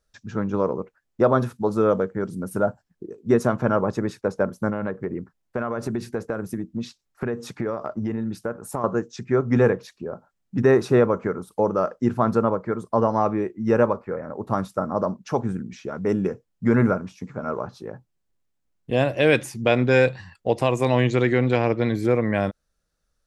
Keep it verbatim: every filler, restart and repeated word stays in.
çıkmış oyuncular olur. Yabancı futbolculara bakıyoruz mesela. Geçen Fenerbahçe Beşiktaş derbisinden örnek vereyim. Fenerbahçe Beşiktaş derbisi bitmiş. Fred çıkıyor, yenilmişler. Sahada çıkıyor, gülerek çıkıyor. Bir de şeye bakıyoruz. Orada İrfan Can'a bakıyoruz. Adam abi yere bakıyor yani utançtan. Adam çok üzülmüş ya belli. Gönül vermiş çünkü Fenerbahçe'ye. Yani evet, ben de o tarzdan oyuncuları görünce harbiden üzülüyorum yani.